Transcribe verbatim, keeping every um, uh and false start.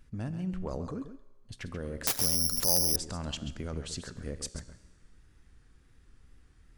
Man named Wellgood? Mister Gray exclaimed with all the astonishment the other secretly expected.